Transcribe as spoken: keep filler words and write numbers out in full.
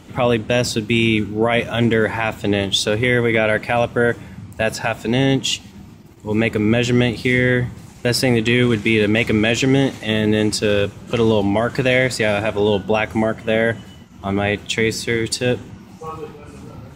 probably best would be right under half an inch. So here we got our caliper, that's half an inch. We'll make a measurement here. Best thing to do would be to make a measurement and then to put a little mark there. See how I have a little black mark there on my tracer tip?